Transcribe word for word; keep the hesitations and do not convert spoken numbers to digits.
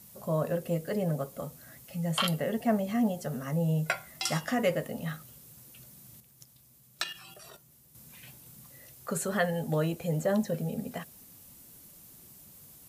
이렇게 끓이는 것도 괜찮습니다. 이렇게 하면 향이 좀 많이 약화되거든요. 구수한 모이 된장 조림입니다.